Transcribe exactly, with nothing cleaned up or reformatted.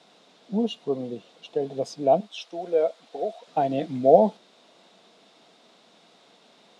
Ursprünglich stellte das Landstuhler Bruch eine Moor